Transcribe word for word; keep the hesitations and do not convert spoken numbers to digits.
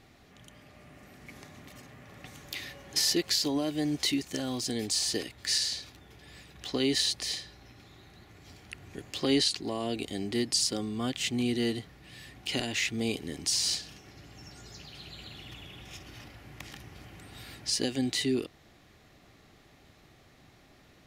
six eleven two thousand six. Placed, replaced log and did some much needed cache maintenance. seven two